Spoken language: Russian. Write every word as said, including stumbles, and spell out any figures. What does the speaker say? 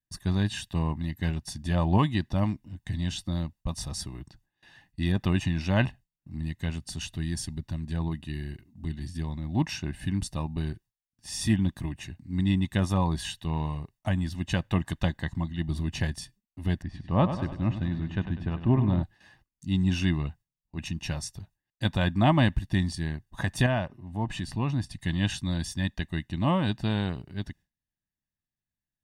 сказать, что, мне кажется, диалоги там, конечно, подсасывают. И это очень жаль. Мне кажется, что если бы там диалоги были сделаны лучше, фильм стал бы сильно круче. Мне не казалось, что они звучат только так, как могли бы звучать в этой ситуации, потому что они звучат литературно и неживо очень часто. Это одна моя претензия. Хотя в общей сложности, конечно, снять такое кино, это, это